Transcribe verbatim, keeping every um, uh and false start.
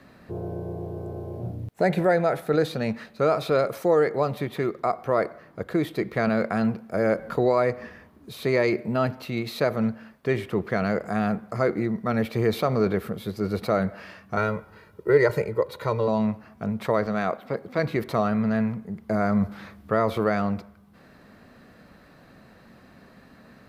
Thank you very much for listening. So that's a Foric one two two upright acoustic piano and a Kawai C A ninety-seven digital piano, and I hope you managed to hear some of the differences of the tone. Um, really, I think you've got to come along and try them out. P plenty of time, and then um, browse around